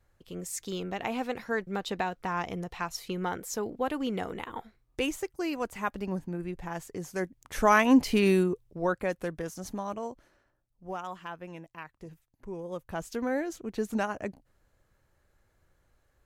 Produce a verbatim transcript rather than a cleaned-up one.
scheme, but I haven't heard much about that in the past few months. So what do we know now? Basically, what's happening with MoviePass is they're trying to work out their business model while having an active pool of customers, which is not a